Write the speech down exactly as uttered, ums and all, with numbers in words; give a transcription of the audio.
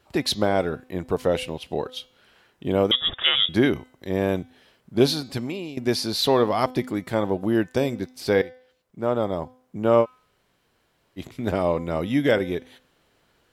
Tactics matter in professional sports. You know, they do. And this is, to me, this is sort of optically kind of a weird thing to say, no, no, no, no, no, no, you got to get